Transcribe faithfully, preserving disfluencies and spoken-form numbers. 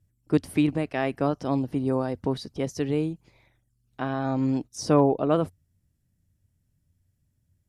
good feedback I got on the video I posted yesterday. Um, so a lot of